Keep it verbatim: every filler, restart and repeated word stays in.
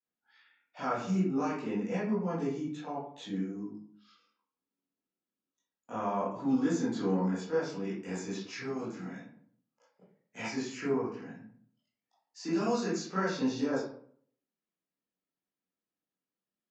how he likened everyone that he talked to, uh, who listened to him especially, as his children. As his children. See, those expressions just